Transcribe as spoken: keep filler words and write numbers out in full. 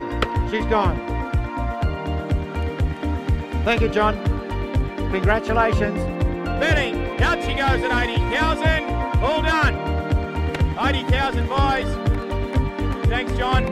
She's gone. Thank you, John. Congratulations. thirty. Out she goes at eighty thousand. All done. eighty thousand buys. Thanks, John.